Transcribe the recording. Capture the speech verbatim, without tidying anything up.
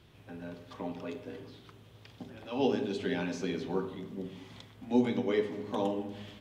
and the chrome plate things. And the whole industry, honestly, is working, moving away from chrome.